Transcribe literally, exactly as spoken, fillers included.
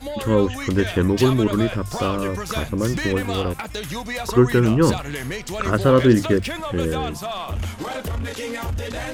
정하고 싶은데 제목을 모르니 답답, 가사만 중얼중얼하고. 그럴 때는요 가사라도 이렇게 예,